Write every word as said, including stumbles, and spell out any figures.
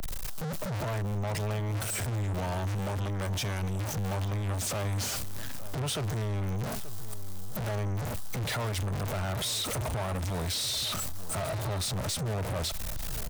by modelling who you are, modelling that journey, modelling your faith, but also being that encouragement to perhaps acquire a voice, uh, a person, a smaller person.